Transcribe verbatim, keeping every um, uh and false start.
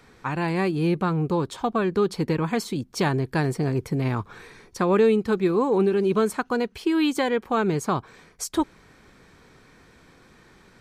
알아야 예방도 처벌도 제대로 할 수 있지 않을까 하는 생각이 드네요. 자, 월요 인터뷰. 오늘은 이번 사건의 피의자를 포함해서 스토